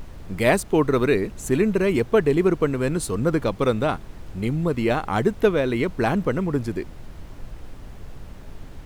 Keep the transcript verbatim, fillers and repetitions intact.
Case போடுறவரு சிலிண்டரை எப்ப deliver பண்ணுவேன்னு சொன்னதுக்கு அப்புறம் தான் நிம்மதியா அடுத்த வேலைய பிளான் பண்ண முடிஞ்சது.